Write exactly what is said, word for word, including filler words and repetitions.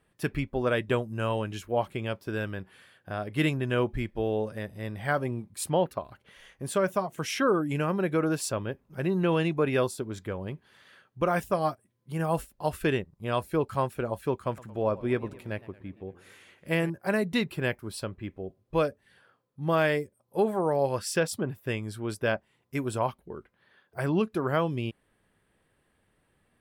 to people that I don't know and just walking up to them and uh, getting to know people and, and having small talk. And so I thought for sure, you know, I'm going to go to the summit. I didn't know anybody else that was going, but I thought, you know, I'll, I'll fit in, you know, I'll feel confident. I'll feel comfortable. I'll be able to connect with people. And, and I did connect with some people, but my overall assessment of things was that it was awkward. I looked around me